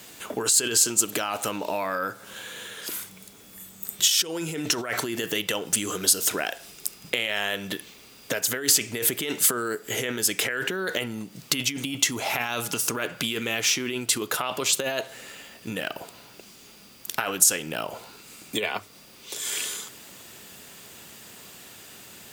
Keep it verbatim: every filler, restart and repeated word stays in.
where citizens of Gotham are showing him directly that they don't view him as a threat. And that's very significant for him as a character. And did you need to have the threat be a mass shooting to accomplish that? No. I would say no. Yeah.